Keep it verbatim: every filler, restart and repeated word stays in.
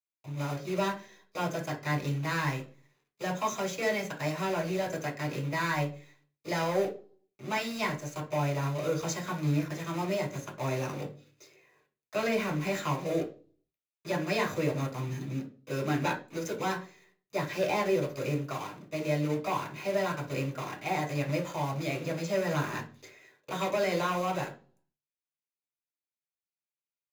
ของเราที่ว่าเราจะจัดการเองได้แล้วพอเขาเชื่อในศักยภาพเราที่เราจะจัดการเองได้แล้วไม่อยากจะสปอยเราเออเขาใช้คำนี้เขาใช้คำว่าไม่อยากจะสปอยเราก็เลยทำให้เขายังไม่อยากคุยกับเราตอนนั้นเออเหมือนแบบรู้สึกว่าอยากให้แอร์ไปอยู่กับตัวเองก่อนไปเรียนรู้ก่อนให้เวลากับตัวเองก่อนแอร์อาจจะยังไม่พร้อมยังยังไม่ใช่เวลาแล้วเขาก็เลยเล่าว่าแบบ